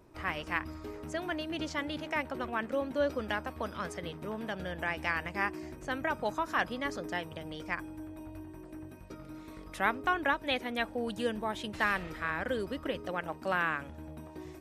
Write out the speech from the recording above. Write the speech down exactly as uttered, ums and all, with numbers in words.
ไทยค่ะซึ่งวันนี้มีดิฉันดีที่การกำลังวันร่วมด้วยคุณรัตพลอ่อนสนิทร่วมดำเนินรายการนะคะสำหรับหัวข้อข่าวที่น่าสนใจมีดังนี้ค่ะทรัมป์ต้อนรับเนทันยาฮูเยือนวอชิงตันหารือวิกฤตตะวันออกกลาง